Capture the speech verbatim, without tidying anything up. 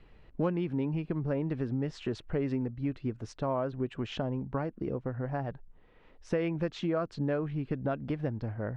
One evening he complained of his mistress praising the beauty of the stars which were shining brightly over her head, saying that she ought to know he could not give them to her,